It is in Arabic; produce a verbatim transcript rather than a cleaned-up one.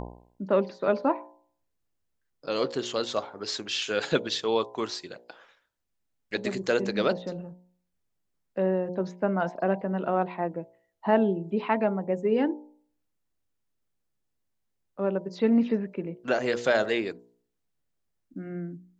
انت قلت السؤال صح. انا قلت السؤال صح بس مش مش هو الكرسي، لا. اديك طب التلات السرير اجابات. بشيلها. أه طب استنى اسألك انا الاول حاجة. هل دي حاجة مجازيا ولا بتشيلني فيزيكالي؟ لا هي فعليا. امم